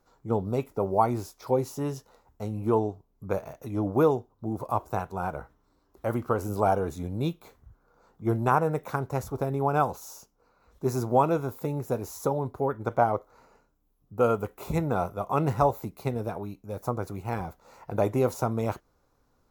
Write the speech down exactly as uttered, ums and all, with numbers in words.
You'll make the wise choices, and you'll be, you will move up that ladder. Every person's ladder is unique. You're not in a contest with anyone else. This is one of the things that is so important about the the kinna, the unhealthy kinna that we that sometimes we have, and the idea of sameach.